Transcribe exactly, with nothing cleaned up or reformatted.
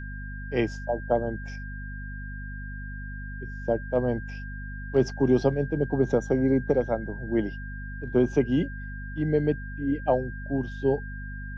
Exactamente, exactamente. Pues curiosamente me comencé a seguir interesando, Willy. Entonces seguí y me metí a un curso